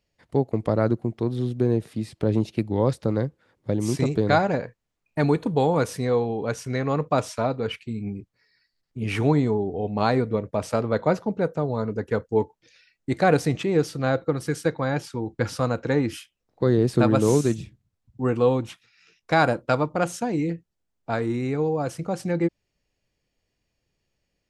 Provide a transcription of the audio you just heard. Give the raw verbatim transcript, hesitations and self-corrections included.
Pô, comparado com todos os benefícios pra gente que gosta, né? Vale muito a Sim, pena. cara, é muito bom, assim, eu assinei no ano passado, acho que em, em junho ou maio do ano passado, vai quase completar um ano daqui a pouco. E, cara, eu senti isso na época, eu não sei se você conhece o Persona três, Conheço o tava s- Reloaded. Reload, cara, tava pra sair. Aí eu, assim que eu assinei o Game